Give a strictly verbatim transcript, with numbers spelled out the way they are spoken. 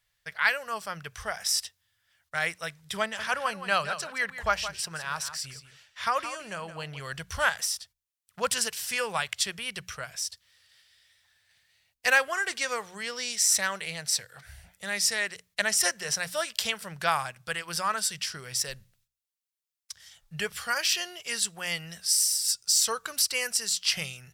Like, I don't know if I'm depressed, right? Like, do I know, how do I know? That's a weird question someone asks you. How do you know when you're depressed? What does it feel like to be depressed? And I wanted to give a really sound answer. And I said, and I said this, and I feel like it came from God, but it was honestly true. I said, depression is when c- circumstances change